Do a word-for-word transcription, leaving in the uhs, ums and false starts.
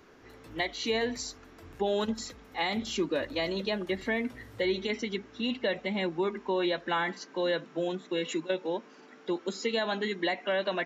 नटशेल्स, bones and sugar, यानी कि हम डिफरेंट तरीके से जब हीट करते हैं वुड को या प्लांट्स को या बोन्स को या शुगर को, तो उससे क्या बनता है, जो ब्लैक कलर का